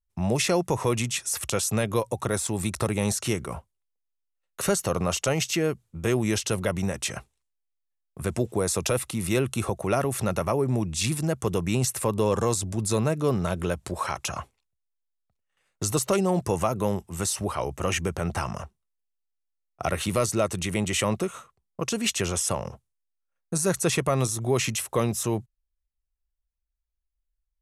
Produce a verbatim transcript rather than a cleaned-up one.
musiał pochodzić z wczesnego okresu wiktoriańskiego. Kwestor na szczęście był jeszcze w gabinecie. Wypukłe soczewki wielkich okularów nadawały mu dziwne podobieństwo do rozbudzonego nagle puchacza. Z dostojną powagą wysłuchał prośby Pentama. Archiwa z lat dziewięćdziesiątych? Oczywiście, że są. Zechce się pan zgłosić w końcu...